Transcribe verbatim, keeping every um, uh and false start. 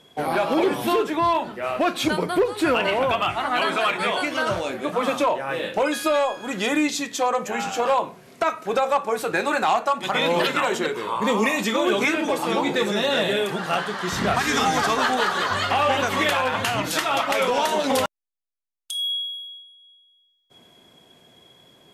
야, 거기 없어 지금. 와 지금 몇 번째야? 아니 잠깐만. 여기서 말이죠. 이거 보셨죠? 예. 벌써 우리 예리 씨처럼 조이 씨처럼 딱 보다가 벌써 내 노래 나왔다면 바로 얘기를 하셔야 돼요. 근데 우리는 지금 여기를 보고 있기 때문에 돈 가도 글씨가. 아니 너 보고 저도 보고. 아 어떻게 글씨가 안 보여.